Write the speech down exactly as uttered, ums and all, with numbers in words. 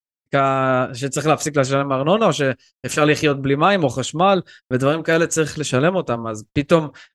שצריך להפסיק לשלם ארנונה, או שאפשר לחיות בלי מים או חשמל, ודברים כאלה צריך לשלם אותם, אז פתאום